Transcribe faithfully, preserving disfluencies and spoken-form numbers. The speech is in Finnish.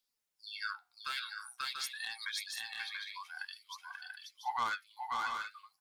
Kuka